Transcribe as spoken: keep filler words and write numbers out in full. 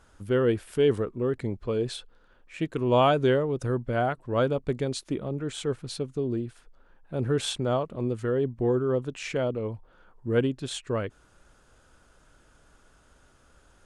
very favorite lurking place. She could lie there with her back right up against the undersurface of the leaf, and her snout on the very border of its shadow, ready to strike.